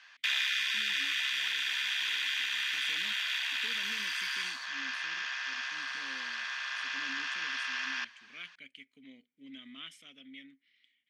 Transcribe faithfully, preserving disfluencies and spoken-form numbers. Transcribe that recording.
Es como una mezcla de cosas que, que, que hacemos, pero también existen en el sur, por ejemplo, se come mucho lo que se llama las churrascas, que es como una masa también